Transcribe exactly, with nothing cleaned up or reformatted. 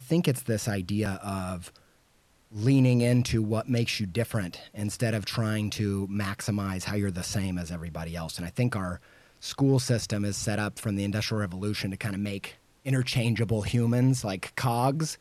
think it's this idea of leaning into what makes you different instead of trying to maximize how you're the same as everybody else. And I think our school system is set up from the Industrial Revolution to kind of make interchangeable humans like cogs